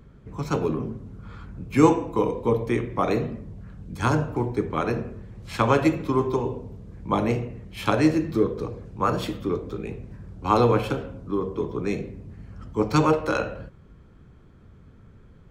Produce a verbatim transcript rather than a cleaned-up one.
কথা বলুন, যোগ করতে পারেন, ধ্যান করতে পারেন। সামাজিক দূরত্ব মানে শারীরিক দূরত্ব, মানসিক দূরত্ব নেই, ভালোবাসার দূরত্ব তো নেই। কথাবার্তা